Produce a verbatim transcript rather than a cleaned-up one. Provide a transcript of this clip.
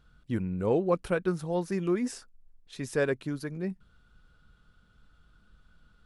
You know what threatens Halsey, Louise? She said accusingly.